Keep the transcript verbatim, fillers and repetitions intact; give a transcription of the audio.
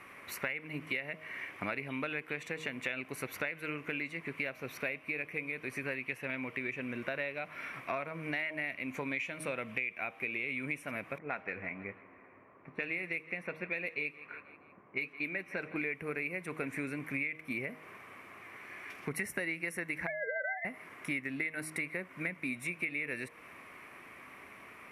Subscribe नहीं किया है, हमारी हम्बल रिक्वेस्ट है चैनल को सब्सक्राइब ज़रूर कर लीजिए, क्योंकि आप सब्सक्राइब किए रखेंगे तो इसी तरीके से हमें मोटिवेशन मिलता रहेगा और हम नए नए इन्फॉर्मेशंस और अपडेट आपके लिए यूं ही समय पर लाते रहेंगे। तो चलिए देखते हैं। सबसे पहले एक एक इमेज सर्कुलेट हो रही है जो कन्फ्यूज़न क्रिएट की है। कुछ इस तरीके से दिखाया है कि दिल्ली यूनिवर्सिटी के में पीजी के लिए रजिस्टर